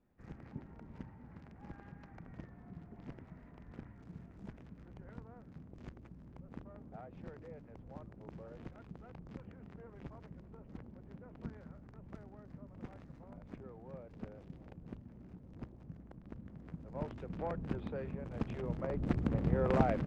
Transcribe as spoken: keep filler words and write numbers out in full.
Did you hear that? That's fun. I sure did, and it's wonderful, Bert. That, that, this used to be a Republican district. Would you just say, uh, just say a word to him in the microphone? I sure would. Uh, the most important decision that you'll make in your life